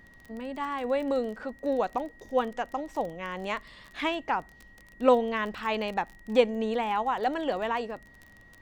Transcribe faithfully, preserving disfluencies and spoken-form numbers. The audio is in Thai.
ไม่ได้เว้ยมึงคือกูอ่ะต้องควรจะต้องส่งงานเนี้ยให้กับโรงงานภายในแบบเย็นนี้แล้วอ่ะแล้วมันเหลือเวลาอีกแบบ